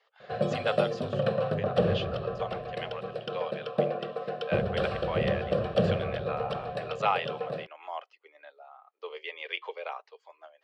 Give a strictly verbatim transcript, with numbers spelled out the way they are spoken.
Sì, da Dark Souls uno appena si esce dalla zona, chiamiamola del tutorial, quindi eh, quella che poi è l'introduzione nella, nell'asylum dei non morti, quindi nella, dove vieni ricoverato fondamentalmente.